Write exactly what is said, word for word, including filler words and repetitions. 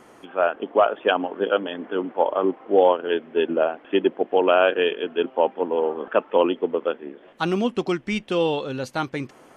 E qua siamo veramente un po' al cuore della fede popolare e del popolo cattolico bavarese. Hanno molto colpito la stampa internazionale